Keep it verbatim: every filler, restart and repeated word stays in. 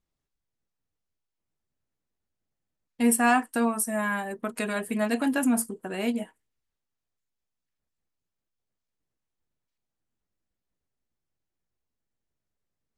Exacto, o sea, porque al final de cuentas no es culpa de ella.